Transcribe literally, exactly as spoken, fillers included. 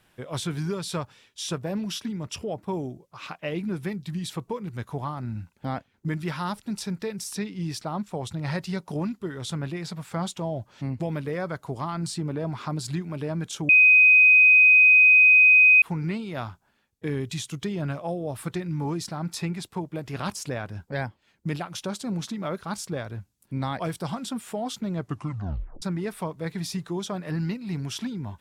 og så videre. Så, så hvad muslimer tror på, er ikke nødvendigvis forbundet med Koranen. Nej. Men vi har haft en tendens til i islamforskning at have de her grundbøger, som man læser på første år, mm. hvor man lærer, hvad Koranen siger, man lærer Muhammeds liv, man lærer metoder. Ponerer øh, de studerende over for den måde, islam tænkes på blandt de retslærte. Ja. Men langt største af muslimer er jo ikke retslærte. Nej. Og efterhånden som forskning er begyndt, så mere for, hvad kan vi sige, gåsøjne almindelige muslimer,